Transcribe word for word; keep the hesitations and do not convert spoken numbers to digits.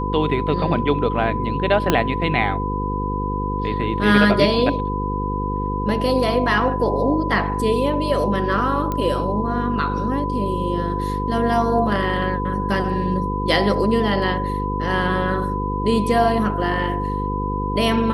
Tôi thì tôi không hình dung được là những cái đó sẽ làm như thế nào. Thì thì, thì cái đó À, giấy mấy cái giấy báo cũ tạp chí á, ví dụ mà nó kiểu ờ, mỏng á, thì ờ, lâu lâu mà cần, giả dụ như là là à, đi chơi hoặc là đem